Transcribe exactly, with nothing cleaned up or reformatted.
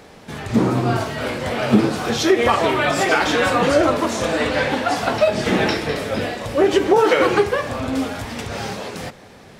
Did she fucking stash it somewhere? Where'd you put it?